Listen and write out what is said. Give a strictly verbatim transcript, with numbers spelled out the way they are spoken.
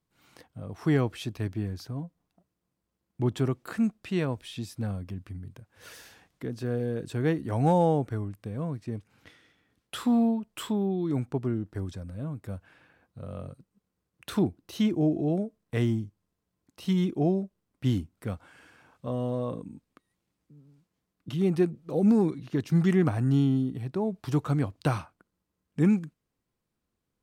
어, 후회 없이 데뷔해서 모쪼록 큰 피해 없이 지나가길 빕니다. 그러니까 제, 저희가 영어 배울 때요, 이제 to, to 용법을 배우잖아요. 그러니까 어, to, T O O A, T O B. 그러니까 어, 이게 이제 너무 이게 준비를 많이 해도 부족함이 없다는